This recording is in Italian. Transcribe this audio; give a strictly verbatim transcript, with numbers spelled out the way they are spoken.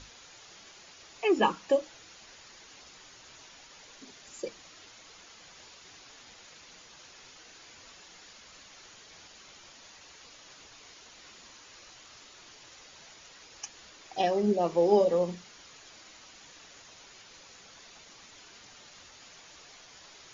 Esatto. Sì. È un lavoro.